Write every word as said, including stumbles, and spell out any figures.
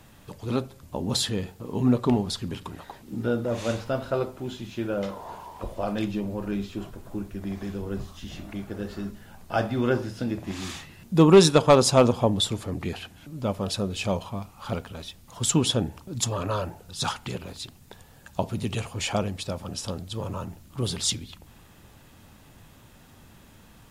قدرت او وسه ومنکم او وسه بالکل نکوم د افغانستان خلک پوسی چې د افغاني جمهور رئیس اوس په کور کې دی د ورځ چې شي کې کده چې عادي ورځ څنګه تیږي د ورځ د خاله سره د خوا مصروف هم ډیر د افغانستان د شاوخه خلک راځي خصوصا ځوانان زخ ډیر راځي او په دې ډیر خوشاله یم چې د افغانستان ځوانان روزل شي